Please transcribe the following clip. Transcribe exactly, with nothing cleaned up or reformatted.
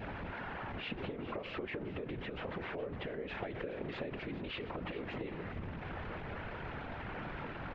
She came across social media details of a foreign terrorist fighter and decided to initiate contact with him.